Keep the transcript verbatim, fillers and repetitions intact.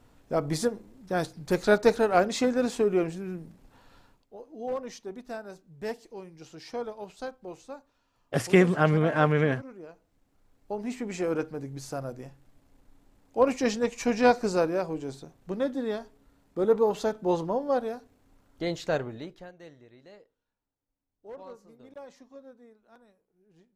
Ya bizim yani tekrar tekrar aynı şeyleri söylüyorum. Şimdi U on üçte bir tane bek oyuncusu şöyle offside bozsa escape amime amime. Oğlum hiçbir bir şey öğretmedik biz sana diye. on üç yaşındaki çocuğa kızar ya hocası. Bu nedir ya? Böyle bir offside bozma mı var ya? Gençler Birliği kendi elleriyle orada Milan Şuko da değil hani